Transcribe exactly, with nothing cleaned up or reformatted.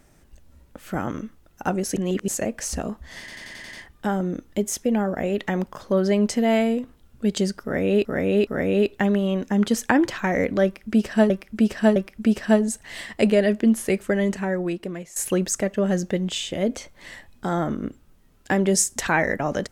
from obviously Navy six, so um it's been all right. I'm closing today, which is great, great, great. I mean, I'm just, I'm tired, like, because, like, because, like, because, again, I've been sick for an entire week and my sleep schedule has been shit. Um, I'm just tired all the time.